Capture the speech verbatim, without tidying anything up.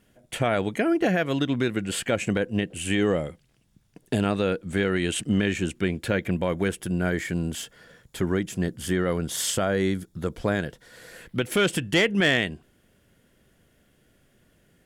tail. We're going to have a little bit of a discussion about net zero and other various measures being taken by Western nations to reach net zero and save the planet. But first, a dead man.